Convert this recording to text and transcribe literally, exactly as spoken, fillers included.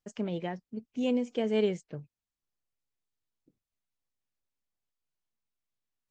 que me digas, tienes que hacer esto.